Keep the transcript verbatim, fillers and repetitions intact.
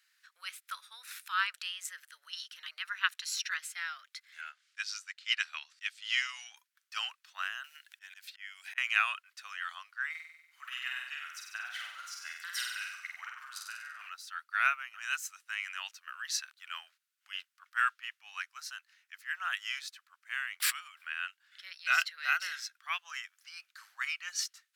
with the whole five days of the week, and I never have to stress out. Yeah, this is the key to health. If you don't plan, and if you hang out until you're hungry, what are you going to do? It's a natural instinct. That's right. Like, whatever's there, I'm going to start grabbing. I mean, that's the thing in the Ultimate Reset. You know, we prepare people, like, listen, if you're not used to preparing food, man, get used that, to it. That is probably the greatest